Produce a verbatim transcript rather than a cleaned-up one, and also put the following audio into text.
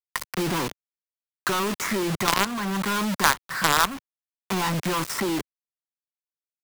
Go to dawn landrum dot com and you'll see